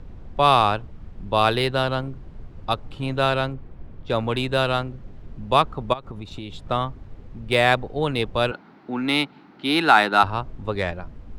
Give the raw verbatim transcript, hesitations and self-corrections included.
ਭਾਰ, ਬਾਲੇ ਦਾ ਰੰਗ, ਅੱਖੀਂ ਦਾ रंग, चमड़ी का रंग, बक्ख-बक्ख विशेशतां, गैब होने पर उ'नें केह् लाए दा हा, वगैरा।